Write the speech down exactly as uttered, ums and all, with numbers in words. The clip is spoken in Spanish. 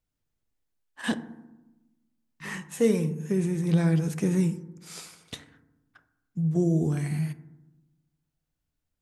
Sí, sí, sí, sí, la verdad es que sí. Bueno.